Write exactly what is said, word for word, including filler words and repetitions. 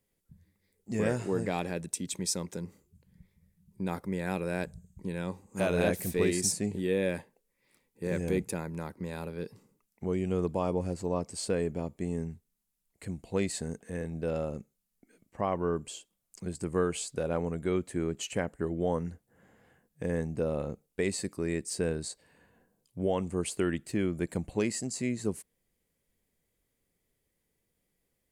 Yeah. Where, where God had to teach me something, knock me out of that, you know, out, out of that, that complacency. Yeah. yeah. Yeah. Big time. Knock me out of it. Well, you know, the Bible has a lot to say about being complacent, and uh, Proverbs is the verse that I want to go to. It's chapter one. And uh, basically it says, one verse thirty-two, the complacencies of